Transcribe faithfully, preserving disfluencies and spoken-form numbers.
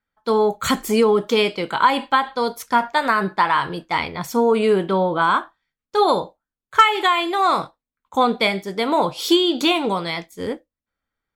ト活用系というか iPad を使ったなんたらみたいなそういう動画と、海外のコンテンツでも非言語のやつ